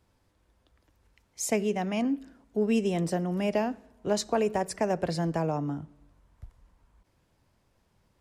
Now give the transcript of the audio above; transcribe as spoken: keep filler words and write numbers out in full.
Seguidament, Ovidi ens enumera les qualitats que ha de presentar l'home.